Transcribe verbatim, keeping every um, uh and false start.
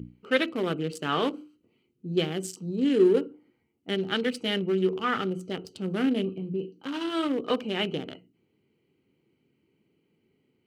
critical of yourself. Yes, you, and understand where you are on the steps to learning and be, oh, okay, I get it.